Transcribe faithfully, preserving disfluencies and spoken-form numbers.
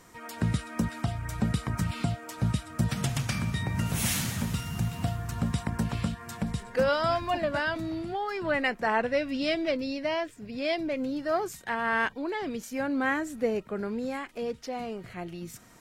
¿Cómo le va? Muy buena tarde, bienvenidas, bienvenidos a una emisión más de Economía Hecha en Jalisco.